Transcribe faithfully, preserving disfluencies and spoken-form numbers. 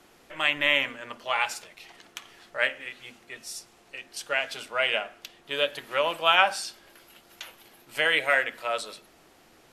My name in the plastic, right? It, it's, it scratches right up. Do that to Gorilla Glass, very hard to cause a